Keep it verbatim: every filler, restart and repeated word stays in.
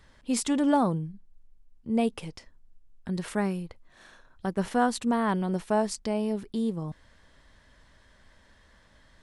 He stood alone, naked and afraid, like the first man on the first day of evil.